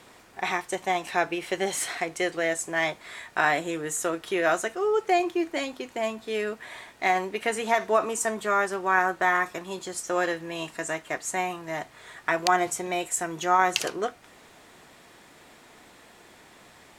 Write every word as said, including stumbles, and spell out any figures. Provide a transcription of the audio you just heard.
I have to thank hubby for this. I did last night. Uh, he was so cute. I was like, oh, thank you, thank you, thank you. And because he had bought me some jars a while back, and he just thought of me because I kept saying that I wanted to make some jars that looked